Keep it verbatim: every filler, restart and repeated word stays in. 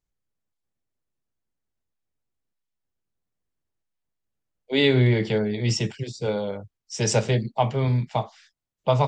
Oui, oui, oui, ok, oui, oui, c'est plus, euh, c'est, ça fait un peu, enfin, pas